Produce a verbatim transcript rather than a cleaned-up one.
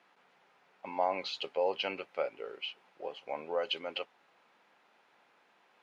Amongst the Belgian defenders was one regiment of